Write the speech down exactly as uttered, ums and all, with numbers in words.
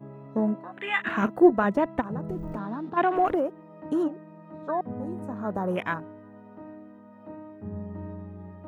ᱦᱚᱝᱠᱚᱝ ᱨᱮᱭᱟᱜ ᱦᱟᱹᱠᱩ ᱵᱟᱡᱟᱨ ᱛᱟᱞᱟᱛᱮ ᱛᱟᱲᱟᱢ ᱯᱟᱨᱚᱢᱚᱜ ᱨᱮ ᱤᱧ ᱥᱚᱠ ᱵᱟᱹᱧ ᱥᱟᱦᱟᱣ ᱫᱟᱲᱮᱭᱟᱜᱼᱟ।